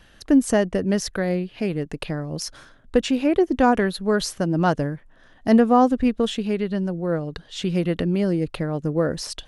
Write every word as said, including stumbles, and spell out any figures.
It's been said that Miss Grey hated the Carrolls, but she hated the daughters worse than the mother, and of all the people she hated in the world, she hated Amelia Carroll the worst.